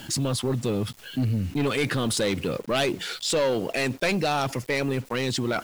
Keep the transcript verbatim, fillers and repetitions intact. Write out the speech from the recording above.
six months worth of, mm-hmm. you know, income saved up, right? So, and thank God for family and friends who were like,